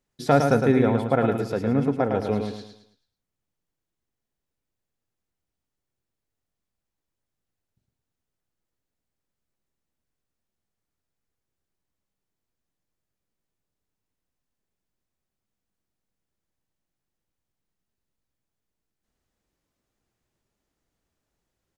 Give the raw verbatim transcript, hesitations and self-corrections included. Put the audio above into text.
Está bastante, digamos, para los desayunos o para las once.